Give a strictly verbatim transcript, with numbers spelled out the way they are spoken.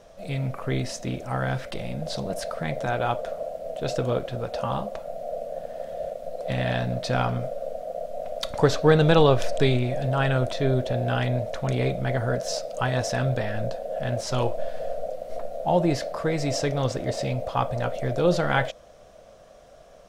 increase the R F gain. So let's crank that up just about to the top. And um, of course, we're in the middle of the nine oh two to nine twenty-eight megahertz I S M band, and so all these crazy signals that you're seeing popping up here, those are actually